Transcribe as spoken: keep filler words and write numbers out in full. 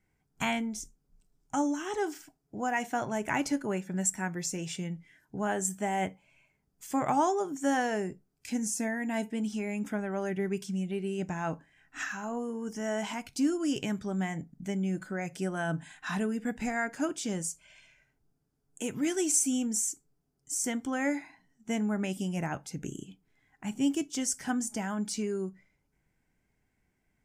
And a lot of what I felt like I took away from this conversation was that for all of the concern I've been hearing from the roller derby community about how the heck do we implement the new curriculum? How do we prepare our coaches? It really seems simpler than we're making it out to be. I think it just comes down to